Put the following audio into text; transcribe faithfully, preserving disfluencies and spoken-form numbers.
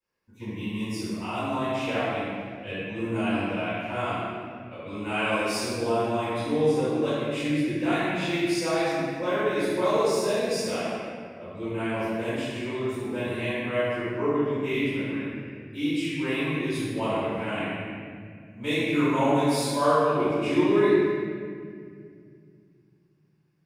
Convenience of online shopping at Blue Nile dot com. Uh, Blue Nile has simple online tools that will let you choose the diamond shape, size, and clarity, as well as setting style. Uh, Blue Nile's bench jewelers will then handcraft your perfect engagement ring. Each ring is one of a kind. Make your moments sparkle with jewelry